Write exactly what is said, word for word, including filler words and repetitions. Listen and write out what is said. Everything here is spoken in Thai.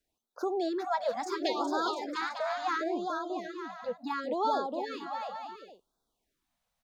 พรุ่งนี้เป็นวันหยุดราชการของฉันนะยังหยุดยาวด้วย